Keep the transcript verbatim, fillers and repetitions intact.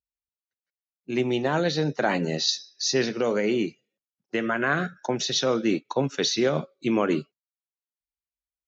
Li minà les entranyes, s'esgrogueí, demanà, com se sol dir, confessió, i morí.